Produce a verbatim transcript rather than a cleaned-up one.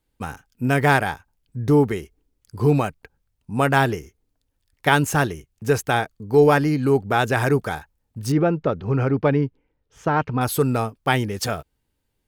मा नगारा, डोबे, घुमट, मडाले, कान्साले जस्ता गोवाली लोकबाजाहरूका जीवन्त धुनहरू पनि साथमा सुन्न पाइनेछ।